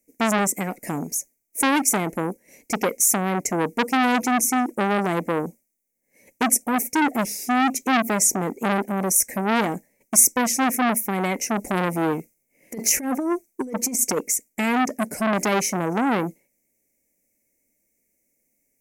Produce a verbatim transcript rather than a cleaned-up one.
business outcomes. For example, to get signed to a booking agency or a label. It's often a huge investment in an artist's career, especially from a financial point of view. The travel, logistics, and accommodation alone